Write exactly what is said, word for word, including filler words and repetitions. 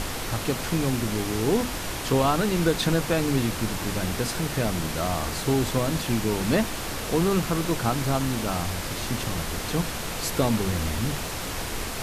합격 풍경도 보고 좋아하는 임백천의 백뮤직도 듣고 가니까 상쾌합니다. 소소한 즐거움에 오늘 하루도 감사합니다. 신청하셨죠? 스톰블링